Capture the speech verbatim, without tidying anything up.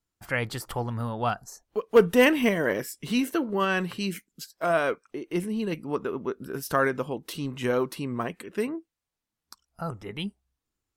after I just told him who it was. Well, Dan Harris, he's the one, he's, uh, isn't he like what, what started the whole Team Joe, Team Mike thing? Oh, did he?